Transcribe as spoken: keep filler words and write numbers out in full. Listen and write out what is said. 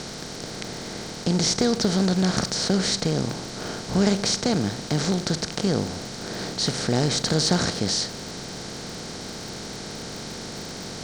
In de stilte van de nacht, zo stil, hoor ik stemmen en voelt het kil. Ze fluisteren zachtjes.